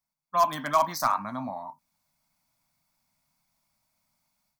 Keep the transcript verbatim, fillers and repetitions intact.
รอบนี้เป็นรอบที่สามแล้วนะหมอ